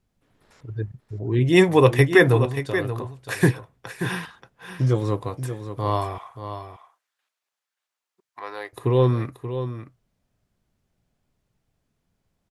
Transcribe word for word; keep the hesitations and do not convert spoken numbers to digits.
근데 뭐 일기예보다 백 배 너무 일기예보다 무섭지 백 배 너무 않을까? 무섭지 않을까? 진짜 무서울 것 진짜 같아. 무서울 것 같아. 아, 아, 만약에 만약에 그런 그런